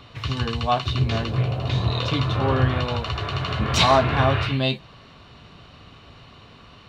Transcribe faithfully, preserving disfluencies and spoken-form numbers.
We're watching a tutorial on how to make